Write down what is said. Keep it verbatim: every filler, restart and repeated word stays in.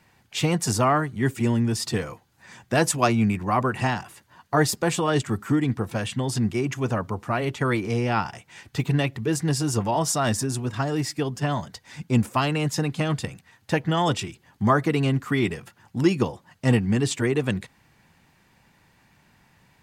Chances are you're feeling this too. That's why you need Robert Half. Our specialized recruiting professionals engage with our proprietary A I to connect businesses of all sizes with highly skilled talent in finance and accounting, technology, marketing and creative, legal, and administrative and